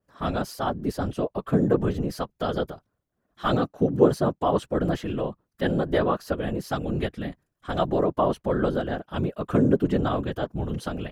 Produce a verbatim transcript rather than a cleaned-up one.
हांगा सात दिसांचो अखंड भजनी सप्ताह जाता. हांगा खूब वर्सां पावस पडनाशिल्लो तेन्ना देवाक सगळ्यांनी सांगून घेतलें, हांगा बरो पावस पडलो जाल्यार आमी अखंड तुजें नांव घेतात म्हणून सांगलें.